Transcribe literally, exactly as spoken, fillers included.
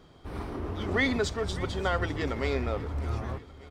You reading the scriptures, but you're not really getting the meaning of it.